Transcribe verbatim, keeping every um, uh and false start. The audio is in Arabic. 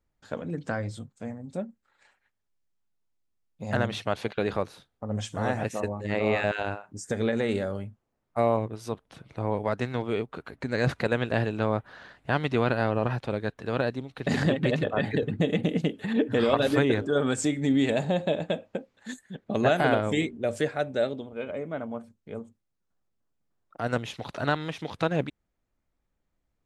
خم اللي انت عايزه، فاهم انت انا يعني. مش مع الفكره دي خالص. انا مش انا معاها بحس ان طبعا، اللي هي هو استغلالية اوي. اه بالظبط، اللي هو وبعدين هو ك- ك- كده في كلام الاهل اللي هو يا عم دي ورقه ولا راحت ولا جت، الورقه دي ممكن تخرب بيتي بعد كده. الورقة دي انت حرفيا. بتبقى ماسكني بيها. والله انا لو لا في لو في حد اخده من غير قايمة انا موافق، يلا. انا مش مقت... انا مش مقتنع